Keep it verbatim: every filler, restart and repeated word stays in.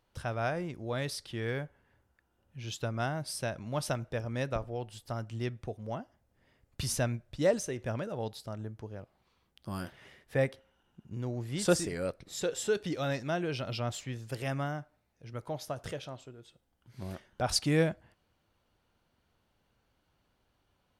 travail ou est-ce que, justement, ça, moi, ça me permet d'avoir du temps de libre pour moi, puis, ça me, puis elle, ça lui permet d'avoir du temps de libre pour elle. Ouais. Fait que nos vies... Ça, c'est hot. Ça, ça puis honnêtement, là, j'en, j'en suis vraiment... Je me considère très chanceux de ça. Ouais. Parce que